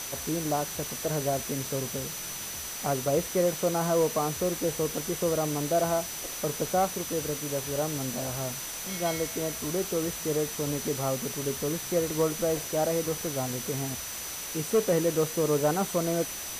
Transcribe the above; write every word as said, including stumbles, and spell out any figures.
और तीन लाख सतहत्तर हज़ार तीन सौ रुपये। आज बाईस कैरेट सोना है वो पाँच सौ रुपये सौ प्रति सौ ग्राम मंदा रहा और पचास रुपये प्रति दस ग्राम मंदा रहा। जान लेते हैं टुडे चौबीस कैरेट सोने के भाव। तो टुडे चौबीस कैरेट गोल्ड प्राइस क्या रहे दोस्तों, जान लेते हैं। इससे पहले दोस्तों रोज़ाना सोने में